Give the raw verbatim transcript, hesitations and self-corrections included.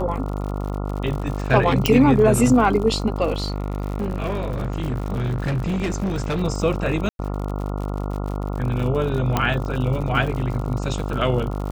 طبعا ادت فرق طبعا كبير كريم عبد جدا. العزيز ما عليهوش نقاش. مم. اه اكيد. كان في اسمه اسلام نصار تقريبا، كان اللي هو المعالج اللي هو المعالج اللي كان في المستشفى في الاول.